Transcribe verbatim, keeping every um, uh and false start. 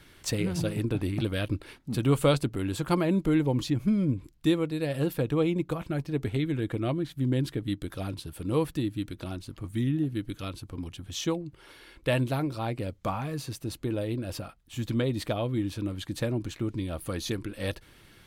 tag, og så ændrer det hele verden. Så det var første bølge. Så kom anden bølge, hvor man siger, hmm, det var det der adfærd, det var egentlig godt nok det der behavioral economics. Vi mennesker, vi er begrænset fornuftige, vi er begrænset på vilje, vi er begrænset på motivation. Der er en lang række af biases, der spiller ind, altså systematiske afvigelser, når vi skal tage nogle beslutninger, for eksempel at